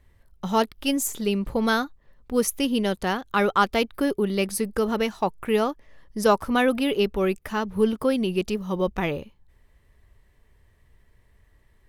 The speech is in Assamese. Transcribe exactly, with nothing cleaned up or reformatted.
হডকিনছ্ লিম্ফোমা, পুষ্টিহীনতা আৰু আটাইতকৈ উল্লেখযোগ্যভাৱে সক্ৰিয় যক্ষ্মা ৰোগীৰ এই পৰীক্ষা ভুলকৈ নিগেটিভ হ'ব পাৰে।